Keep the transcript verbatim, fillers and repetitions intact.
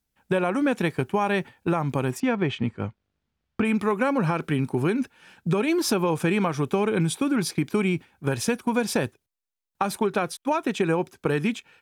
de la lumea trecătoare la împărăția veșnică. Prin programul Har prin Cuvânt, dorim să vă oferim ajutor în studiul Scripturii verset cu verset. Ascultați toate cele opt predici